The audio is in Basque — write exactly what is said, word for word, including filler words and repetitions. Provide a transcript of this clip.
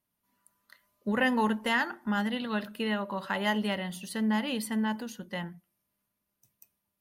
Hurrengo urtean Madrilgo Erkidegoko Jaialdiaren zuzendari izendatu zuten.